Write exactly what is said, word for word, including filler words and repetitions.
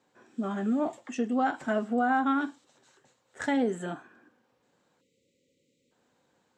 Normalement, je dois avoir treize.